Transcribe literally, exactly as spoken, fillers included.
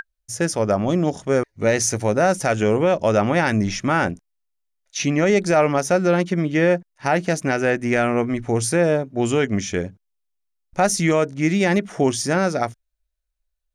آدمای نخبه و استفاده از تجارب آدمای اندیشمند. چینی‌ها یک ضرب المثل دارن که میگه هر کس نظر دیگران رو میپرسه بزرگ میشه. پس یادگیری یعنی پرسیدن از افراد